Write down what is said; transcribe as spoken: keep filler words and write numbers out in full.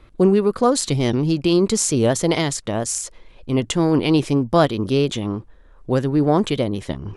When we were close to him, he deigned to see us and asked us, in a tone anything but engaging, whether we wanted anything.